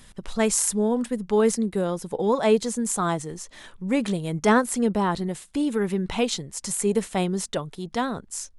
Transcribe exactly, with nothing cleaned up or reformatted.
The place swarmed with boys and girls of all ages and sizes, wriggling and dancing about in a fever of impatience to see the famous donkey dance.